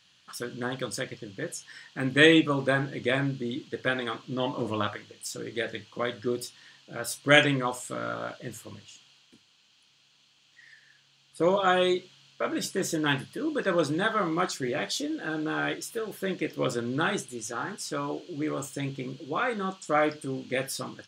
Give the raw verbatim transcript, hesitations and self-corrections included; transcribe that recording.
so nine consecutive bits, and they will then again be depending on non-overlapping bits. So you get a quite good uh, spreading of uh, information. So I published this in ninety-two, but there was never much reaction, and I still think it was a nice design. So we were thinking, why not try to get some